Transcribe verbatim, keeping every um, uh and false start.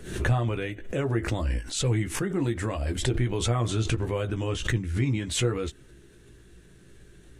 accommodate every client, so he frequently drives to people's houses to provide the most convenient service.